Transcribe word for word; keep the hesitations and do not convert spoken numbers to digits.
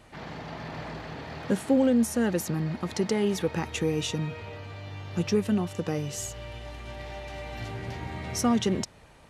The fallen servicemen of today's repatriation are driven off the base. Sergeant